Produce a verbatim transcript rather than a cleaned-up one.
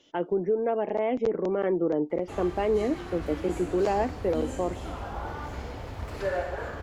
El conjunt navarrès hi roman durant tres campanyes, sense ser titular, però amb força.